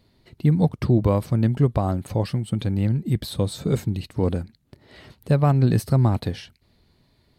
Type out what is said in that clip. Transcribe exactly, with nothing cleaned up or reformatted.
die im Oktober von dem globalen Forschungsunternehmen Ipsos veröffentlicht wurde. Der Wandel ist dramatisch.